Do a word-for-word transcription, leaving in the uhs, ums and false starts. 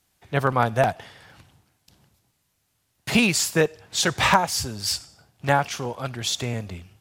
Never mind that. Peace that surpasses natural understanding.